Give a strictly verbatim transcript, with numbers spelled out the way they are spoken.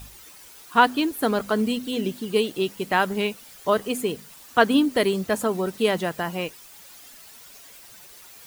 हाकिम समरकंदी की लिखी गई एक किताब है और इसे कदीम तरीन तसव्वुर किया जाता है।